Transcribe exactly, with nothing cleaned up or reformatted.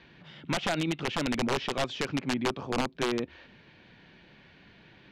מה שאני מתרשם, אני גם רואה שרז שכניק מידיעות אחרונות